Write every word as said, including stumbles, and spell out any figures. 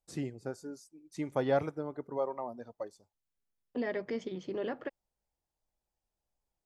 Sí, o sea, ese es- sin fallarle tengo que probar una bandeja paisa. Claro que sí, si no la